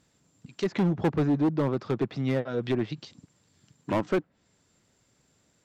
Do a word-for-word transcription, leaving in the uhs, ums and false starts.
Qu'est-ce que vous proposez d'autre dans votre pépinière euh, biologique ? En fait,